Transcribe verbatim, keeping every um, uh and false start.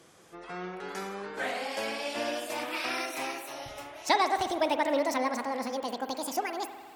Son las doce y cincuenta y cuatro minutos. Saludamos a todos los oyentes de COPE que se suman en este